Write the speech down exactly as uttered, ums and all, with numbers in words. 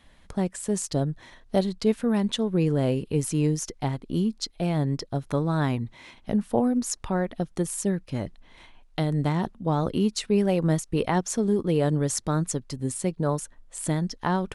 complex system that a differential relay is used at each end of the line and forms part of the circuit, and that while each relay must be absolutely unresponsive to the signals sent out